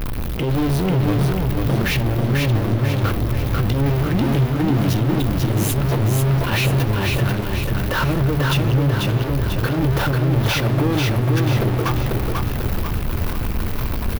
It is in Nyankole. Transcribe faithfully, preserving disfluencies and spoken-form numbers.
ebizungu omushana omushana